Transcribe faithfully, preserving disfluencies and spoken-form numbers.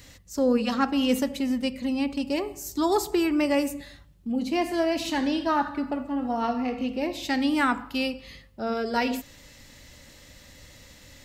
सो so, यहाँ पे ये सब चीज़ें दिख रही हैं, ठीक है। स्लो स्पीड में गाइस मुझे ऐसा लग रहा है शनि का आपके ऊपर प्रभाव है, ठीक है। शनि आपके लाइफ